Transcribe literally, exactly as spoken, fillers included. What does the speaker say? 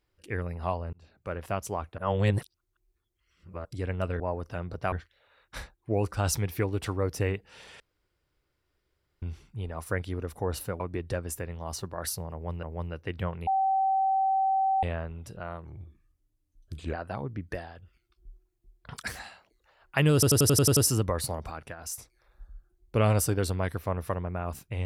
Erling Haaland. But if that's locked down, I'll win. But yet another wall with them. But that world-class midfielder to rotate. You know, Frankie would, of course, fit. Would be a devastating loss for Barcelona, one that one that they don't need. And, um, yeah, that would be bad. I know this, this, this, this is a Barcelona podcast, but honestly, there's a microphone in front of my mouth, and